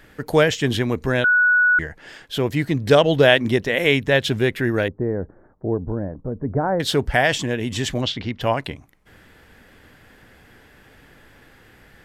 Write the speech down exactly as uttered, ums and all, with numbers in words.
questions in with Brent here. So if you can double that and get to eight, that's a victory right there for Brent. But the guy is so passionate, he just wants to keep talking.